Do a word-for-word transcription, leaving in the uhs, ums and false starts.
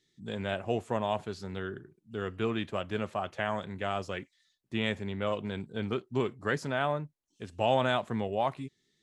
and that whole front office and their their ability to identify talent and guys like DeAnthony Melton. And, and look, look, Grayson Allen is balling out from Milwaukee.